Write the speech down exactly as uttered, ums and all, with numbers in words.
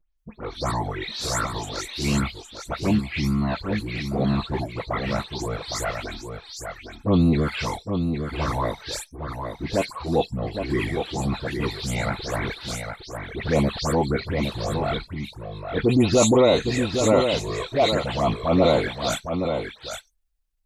Здоровый, здоровый, семь, потомственная отдельная комната, запоясывая с каждым. Он не вошел, он не ворвался, ворвался, и так хлопнул дверью, он хотел с ней расправиться, и прямо с порога, прямо с порога крикнул на: «Это безобразие, спрашиваю, как это вам понравится, понравится?»